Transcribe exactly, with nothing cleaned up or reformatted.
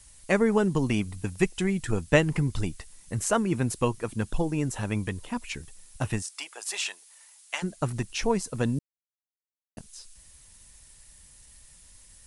Everyone believed the victory to have been complete, and some even spoke of Napoleon's having been captured, of his deposition, and of the choice of a new